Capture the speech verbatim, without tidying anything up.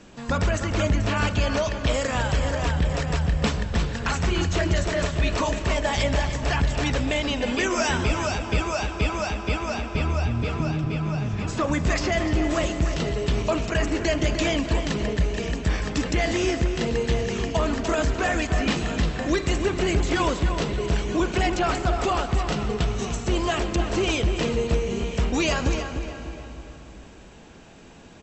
My president is Hage, no error. I see changes as we go further, and that starts with the man in the mirror. Mirror, mirror, mirror, mirror, mirror, mirror, mirror. So we patiently wait on president again to deliver on prosperity. With disciplined youth, we pledge our support. Sinat to team, we are the